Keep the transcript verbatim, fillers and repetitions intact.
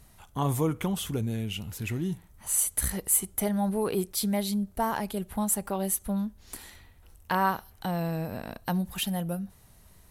Un volcan sous la neige, c'est joli. C'est, très, c'est tellement beau et t'imagines pas à quel point ça correspond à, euh, à mon prochain album.